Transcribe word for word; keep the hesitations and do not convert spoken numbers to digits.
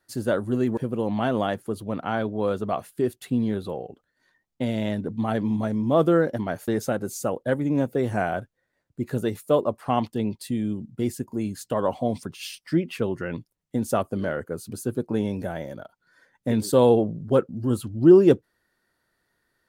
that really were pivotal in my life was when I was about fifteen years old. And my my mother and my they decided to sell everything that they had because they felt a prompting to basically start a home for street children in South America, specifically in Guyana. And so what was really a